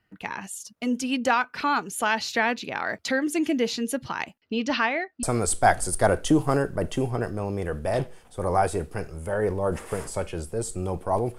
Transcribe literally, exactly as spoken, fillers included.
podcast. Indeed.com slash strategy hour. Terms and conditions apply. Need to hire? Some of the specs. It's got a two hundred by two hundred millimeter bed, so it allows you to print very large print such as this, no problem.